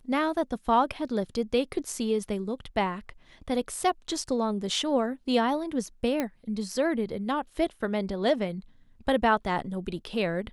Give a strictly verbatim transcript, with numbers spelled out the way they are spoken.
Now that the fog had lifted, they could see as they looked back that except just along the shore, the island was bare and deserted and not fit for men to live in. But about that nobody cared.